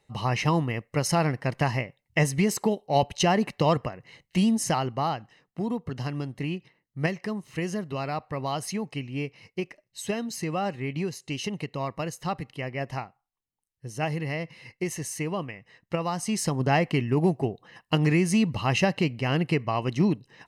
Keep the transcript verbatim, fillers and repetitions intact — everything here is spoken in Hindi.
भाषाओं में प्रसारण करता है। एस बी एस को औपचारिक तौर पर तीन साल बाद पूर्व प्रधानमंत्री मैल्कम फ्रेजर द्वारा प्रवासियों के लिए एक स्वयंसेवा रेडियो स्टेशन के तौर पर स्थापित किया गया था। जाहिर है, इस सेवा में प्रवासी समुदाय के लोगों को अंग्रेजी भाषा के ज्ञान के बावजूद